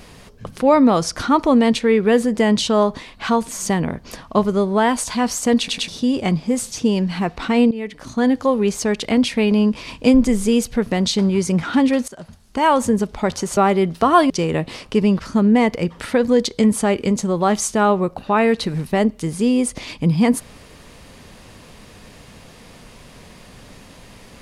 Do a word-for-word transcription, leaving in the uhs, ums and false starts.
foremost complementary residential health center. Over the last half century, he and his team have pioneered clinical research and training in disease prevention using hundreds of thousands of participated volume data, giving Clement a privileged insight into the lifestyle required to prevent disease, enhance